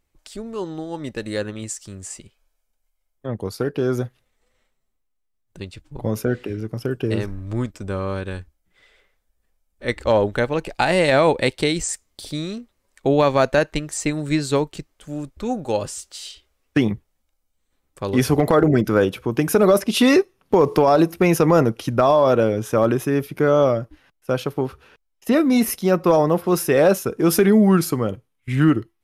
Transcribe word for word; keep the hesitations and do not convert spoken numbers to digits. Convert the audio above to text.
que o meu nome, tá ligado? A minha skin em si. Não, com certeza. Então, tipo, Com certeza, com é certeza. muito da hora. É, que, ó, um cara falou que a real é que a skin ou o avatar tem que ser um visual que tu, tu goste. Sim, Falou isso eu assim. concordo muito, velho. Tipo, tem que ser um negócio que te. Pô, tu olha e tu pensa, mano, que da hora. Você olha e você fica. Você acha fofo. Se a minha skin atual não fosse essa, eu seria um urso, mano. Juro.